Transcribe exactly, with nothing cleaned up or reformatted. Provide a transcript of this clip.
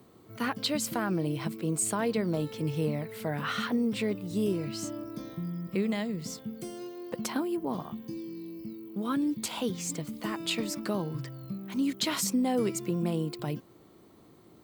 Thatcher's family have been cider making here for a hundred years. Who knows? But tell you what, one taste of Thatcher's Gold and you just know it's been made by